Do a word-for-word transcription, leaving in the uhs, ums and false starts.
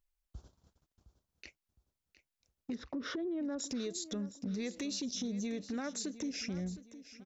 искушение наследством две тысячи девятнадцатый фильм